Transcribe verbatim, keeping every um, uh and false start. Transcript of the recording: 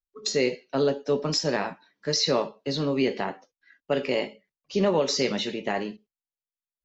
Potser el lector pensarà que això és una obvietat, perquè qui no vol ser majoritari?